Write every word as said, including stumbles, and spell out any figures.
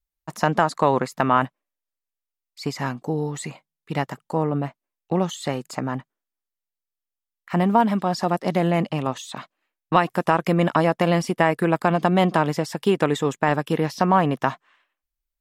Katsan taas kouristamaan. Sisään kuusi, pidätä kolme, ulos seitsemän. Hänen vanhempansa ovat edelleen elossa, vaikka tarkemmin ajatellen sitä ei kyllä kannata mentaalisessa kiitollisuuspäiväkirjassa mainita.